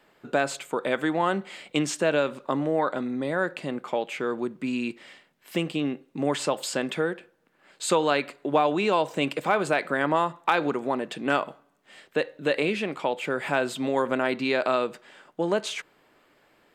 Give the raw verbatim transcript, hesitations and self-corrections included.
the best for everyone, instead of a more American culture would be thinking more self-centered. So like, while we all think, if I was that grandma, I would have wanted to know. The, the Asian culture has more of an idea of, well, let's try